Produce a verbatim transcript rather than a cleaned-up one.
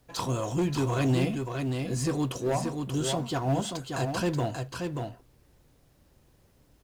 Rue de Brenay, de Brenay, zéro trois, deux cent quarante à Treban, à Treban.